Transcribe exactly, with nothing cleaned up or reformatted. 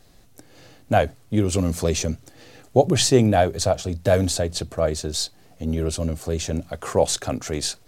Now, Eurozone inflation. What we're seeing now is actually downside surprises in Eurozone inflation across countries.